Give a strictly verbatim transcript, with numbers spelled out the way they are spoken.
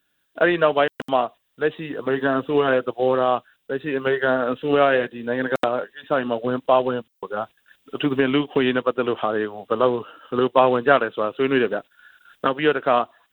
အဲ့ဒီနောက်ပိုင်းမှာလက်ရှိအမေရိကန်အစိုးရရဲ့သဘောထားလက်ရှိအမေရိကန်အစိုးရရဲ့ဒီနိုင်ငံတကာကိစ္စတွေမှာဝင်ပါဝင်ပေါ့ဗျာအထူးသဖြင့်လူခွေရေးနဲ့ပတ်သက်လို့ဟာတွေကိုဘယ်လိုဘယ်လိုပါဝင်ကြလဲဆိုတာဆွေးနွေးတယ်ဗျနောက်ပြီးတော့တခါ